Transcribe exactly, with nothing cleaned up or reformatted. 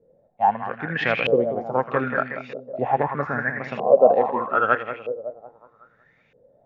يعني مش اكيد مش هيبقى شوبينج، بس انا بتكلم في حاجات مثلا هناك مثلا اقدر اكل اتغدى